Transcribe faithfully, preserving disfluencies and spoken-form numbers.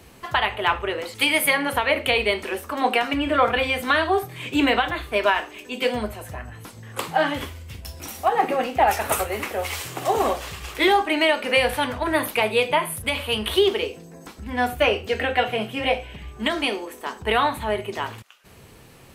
para que la pruebes. Estoy deseando saber qué hay dentro. Es como que han venido los Reyes Magos y me van a cebar y tengo muchas ganas. Ay. Hola, qué bonita la caja por dentro. Oh. Lo primero que veo son unas galletas de jengibre. No sé, yo creo que el jengibre no me gusta, pero vamos a ver qué tal.